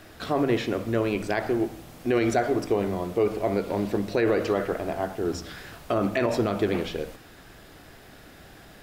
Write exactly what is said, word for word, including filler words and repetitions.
combination of knowing exactly knowing exactly what's going on, both on the on from playwright, director, and actors, um, and also not giving a shit.